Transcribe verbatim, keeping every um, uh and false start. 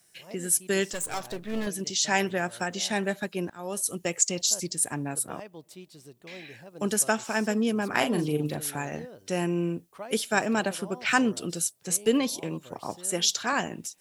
Dieses Bild, dass auf der Bühne sind die Scheinwerfer, die Scheinwerfer gehen aus und backstage sieht es anders aus. Und das war vor allem bei mir in meinem eigenen Leben der Fall, denn ich war immer dafür bekannt und das, das bin ich irgendwo auch, sehr strahlend.